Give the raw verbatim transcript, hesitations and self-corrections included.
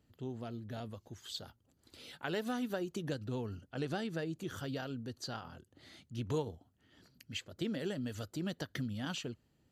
כתוב על גב הקופסה. הלוואי והייתי גדול, הלוואי והייתי חייל בצה"ל, גיבור. משפטים אלה מבטאים את הכמיהה של